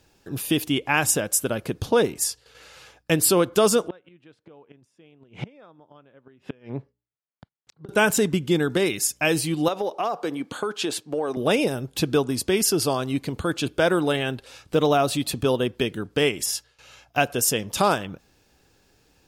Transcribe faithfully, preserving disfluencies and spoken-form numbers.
fifty assets that I could place. And so it doesn't let you just go insanely ham on everything, but that's a beginner base. As you level up and you purchase more land to build these bases on, you can purchase better land that allows you to build a bigger base at the same time.